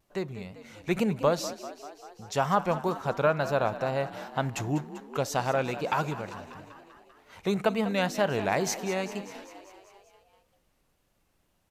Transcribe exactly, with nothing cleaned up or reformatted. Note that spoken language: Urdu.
بھی ہیں، لیکن بس جہاں پہ ہم کو خطرہ نظر آتا ہے ہم جھوٹ کا سہارا لے کے آگے بڑھ جاتے ہیں. لیکن کبھی ہم نے ایسا ریلائز کیا ہے کہ